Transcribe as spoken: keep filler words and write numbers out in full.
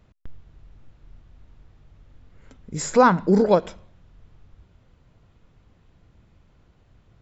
ислам урод